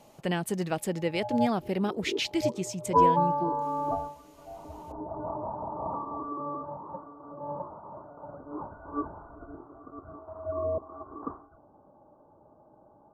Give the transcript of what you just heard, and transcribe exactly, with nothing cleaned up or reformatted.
devatenáct set dvacet devět měla firma už čtyři tisíce dělníků.